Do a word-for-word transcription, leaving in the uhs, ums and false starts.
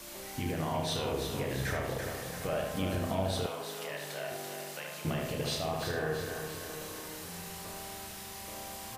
you can also get in trouble. But you can also get, uh, like you might get a stalker.